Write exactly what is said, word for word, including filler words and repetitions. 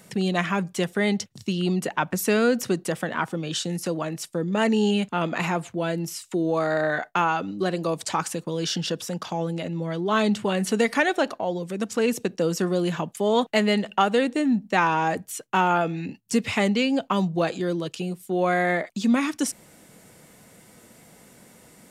me, and I have different themed episodes with different affirmations. So one's for money. Um, I have ones for um, letting go of toxic relationships and calling in more aligned ones. So they're kind of like all over the place, but those are really helpful. And then other than that, um, depending on what you're looking for, you might have to